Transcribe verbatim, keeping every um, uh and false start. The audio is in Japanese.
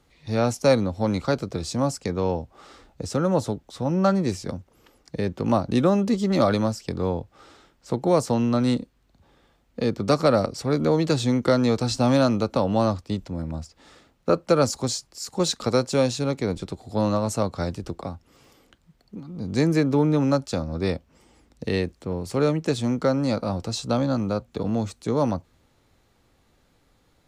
ヘアスタイルの本に書いてあったりしますけど、それも そ, そんなにですよ。えーとまあ理論的にはありますけど、そこはそんなに、えーとだからそれを見た瞬間に私ダメなんだとは思わなくていいと思います。だったら少し少し形は一緒だけど、ちょっとここの長さを変えてとか、全然どうにでもなっちゃうので、えーとそれを見た瞬間にあ私ダメなんだって思う必要は、まあ